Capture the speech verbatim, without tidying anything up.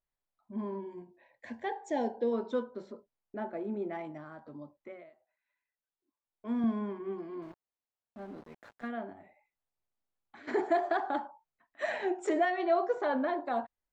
うん、かかっちゃうと、ちょっと、そなんか意味ないなと思って。うんうんうんうん。なので、かからない。ちなみに奥さんなんか